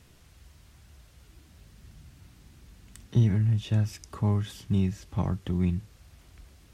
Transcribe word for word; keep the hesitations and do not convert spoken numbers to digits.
Even a jazz chorus needs part to win.